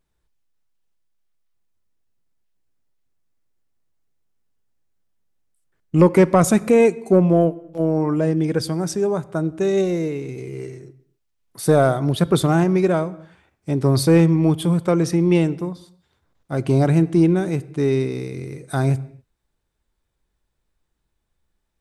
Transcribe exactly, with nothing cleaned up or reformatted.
Lo que pasa es que como la inmigración ha sido bastante, o sea, muchas personas han emigrado, entonces muchos establecimientos aquí en Argentina este, han,